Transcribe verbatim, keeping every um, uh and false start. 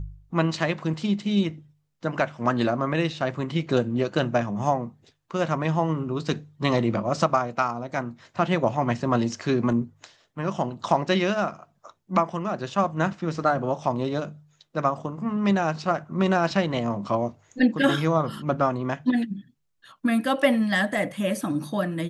มันใช้พื้นที่ที่จำกัดของมันอยู่แล้วมันไม่ได้ใช้พื้นที่เกินเยอะเกินไปของห้องเพื่อทำให้ห้องรู้สึกยังไงดีแบบว่าสบายตาแล้วกันถ้าเทียบกับห้อง maximalist คือมันมันก็ของของจะเยอะอะบางคนก็อาจจะชอบนะฟิลสไตล์แบบว่าของเยอะๆแต่บางคนก็ไม่น่าใช่ไม่น่าใช่แนวของเขาอะมันก็คุณเป็นคิดว่าแบบแบบนี้ไหมมันมันก็เป็นแล้วแต่เทสของคนนะ